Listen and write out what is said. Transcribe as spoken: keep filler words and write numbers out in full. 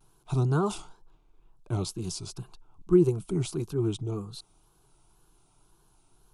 Had enough? Asked the assistant, breathing fiercely through his nose.